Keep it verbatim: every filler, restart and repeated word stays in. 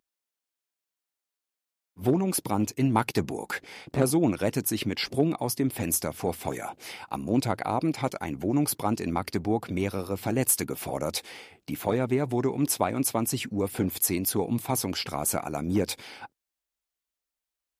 Wohnungsbrand in Magdeburg. Person rettet sich mit Sprung aus dem Fenster vor Feuer. Am Montagabend hat ein Wohnungsbrand in Magdeburg mehrere Verletzte gefordert. Die Feuerwehr wurde um zweiundzwanzig Uhr fünfzehn zur Umfassungsstraße alarmiert.